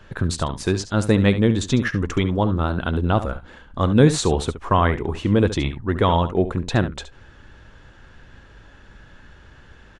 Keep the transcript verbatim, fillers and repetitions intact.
circumstances, as they make no distinction between one man and another, are no source of pride or humility, regard or contempt.